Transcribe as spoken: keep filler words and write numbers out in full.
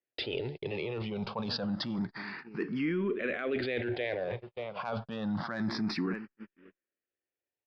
in an interview in twenty seventeen that you and Alexander Danner have been friends since you were